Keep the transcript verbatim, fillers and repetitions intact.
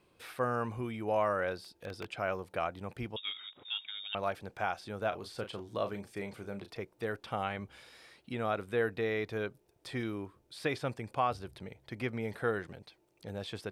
affirm who you are as as a child of God. You know, people in my life in the past, you know, that was such a loving thing for them to take their time, you know, out of their day to to say something positive to me, to give me encouragement. And that's just a